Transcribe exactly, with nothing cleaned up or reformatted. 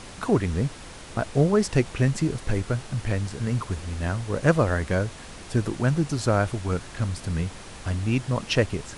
Accordingly, I always take plenty of paper and pens and ink with me now, wherever I go, so that when the desire for work comes to me, I need not check it.